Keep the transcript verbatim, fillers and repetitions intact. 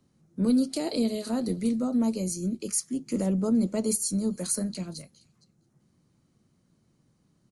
Mónica Herrera de Billboard Magazine explique que l'album n'est pas destiné aux personnes cardiaques.